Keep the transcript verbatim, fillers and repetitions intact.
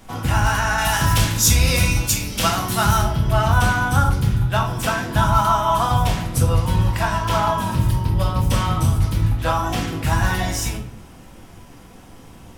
看心情茫茫茫，让烦恼走开往复往往，让开心。